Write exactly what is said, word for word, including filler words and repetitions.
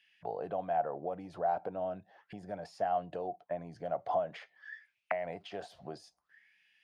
It don't matter what he's rapping on. He's going to sound dope and he's going to punch. And it just was